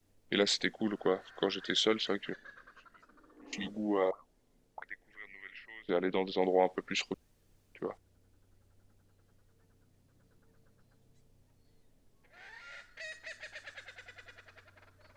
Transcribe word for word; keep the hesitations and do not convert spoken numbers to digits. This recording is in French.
Et là, c'était cool, quoi. Quand j'étais seul, c'est vrai que j'ai eu goût à, à découvrir de nouvelles choses et aller dans des endroits un peu plus reculés, tu vois.